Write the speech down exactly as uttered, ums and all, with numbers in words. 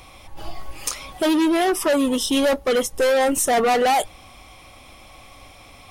El video fue dirigido por Esteban Zabala.